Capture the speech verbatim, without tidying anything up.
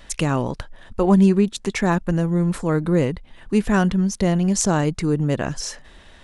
scowled, but when he reached the trap in the room floor grid, we found him standing aside to admit us.